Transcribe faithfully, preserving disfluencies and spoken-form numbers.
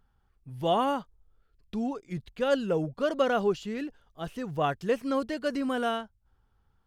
व्वा! तू इतक्या लवकर बरा होशील असे वाटलेच नव्हते कधी मला.